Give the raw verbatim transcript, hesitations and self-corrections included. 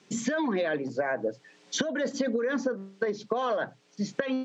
são realizadas. Sobre a segurança da escola, se está